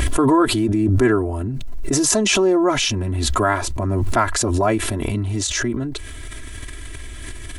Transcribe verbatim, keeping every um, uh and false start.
For Gorky, the bitter one, is essentially a Russian in his grasp on the facts of life and in his treatment.